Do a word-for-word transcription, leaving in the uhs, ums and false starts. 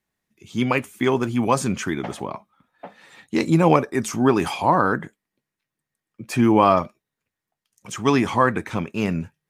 he might feel that he wasn't treated as well. Yeah, you know what? It's really hard to uh, it's really hard to come in